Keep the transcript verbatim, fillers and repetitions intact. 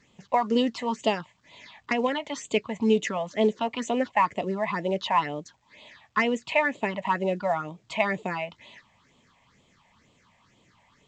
or blue tool stuff. I wanted to stick with neutrals and focus on the fact that we were having a child. I was terrified of having a girl, terrified.